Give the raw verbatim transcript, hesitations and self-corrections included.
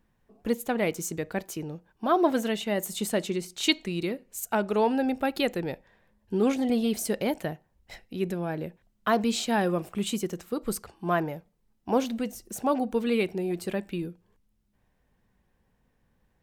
Представляете себе картину. Мама возвращается часа через четыре с огромными пакетами. Нужно ли ей все это? Едва ли. Обещаю вам включить этот выпуск маме. Может быть, смогу повлиять на ее терапию.